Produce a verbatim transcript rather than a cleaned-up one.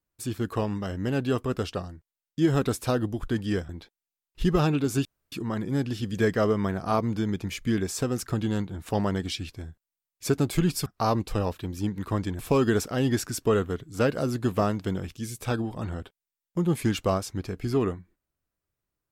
Herzlich willkommen bei Männer, die auf Bretter starren. Ihr hört das Tagebuch der Gearhand. Hierbei handelt es sich um eine inhaltliche Wiedergabe meiner Abende mit dem Spiel des Seventh Continent in Form einer Geschichte. Ihr seid natürlich zum Abenteuer auf dem siebten Kontinent. Folge, dass einiges gespoilert wird. Seid also gewarnt, wenn ihr euch dieses Tagebuch anhört. Und nun viel Spaß mit der Episode.